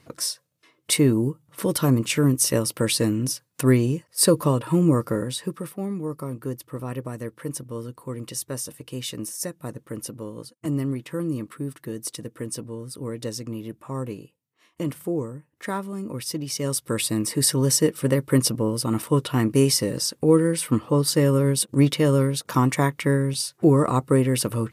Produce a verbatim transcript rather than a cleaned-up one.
two. Full-time insurance salespersons. three. So-called home workers who perform work on goods provided by their principals according to specifications set by the principals and then return the improved goods to the principals or a designated party. And four. Traveling or city salespersons who solicit for their principals on a full-time basis orders from wholesalers, retailers, contractors, or operators of hotels